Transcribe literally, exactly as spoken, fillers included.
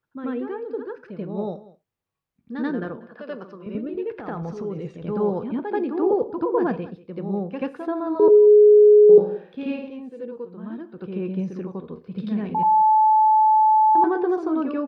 まあ、意外となくても、なんだろう、例えばそのウェブディレクターもそうですけど、やっぱりどうどこまで行ってもお客様の経験すること、まるっと経験することってできないんで、たまたまその業